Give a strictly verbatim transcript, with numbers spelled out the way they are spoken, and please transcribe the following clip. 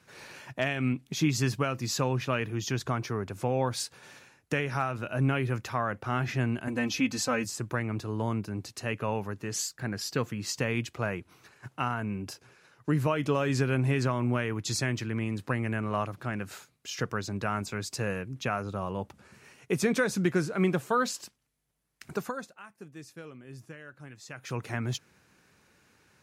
Um, she's this wealthy socialite who's just gone through a divorce. They have a night of torrid passion, and then she decides to bring him to London to take over this kind of stuffy stage play and revitalise it in his own way, which essentially means bringing in a lot of kind of strippers and dancers to jazz it all up. It's interesting because, I mean, the first the first act of this film is their kind of sexual chemistry.